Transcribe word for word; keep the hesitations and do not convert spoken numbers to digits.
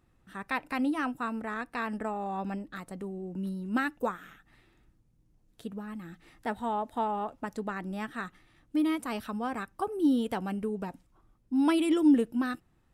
ค่ะการการนิยามความรักการรอมันอาจจะดูมีมากกว่าคิดว่านะแต่พอพอปัจจุบันเนี้ยค่ะไม่แน่ใจคำว่ารักก็มีแต่มันดูแบบไม่ได้ลุ่มลึกมาก